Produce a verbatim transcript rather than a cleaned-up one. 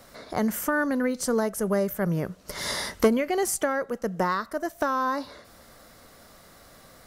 and firm and reach the legs away from you. Then you're going to start with the back of the thigh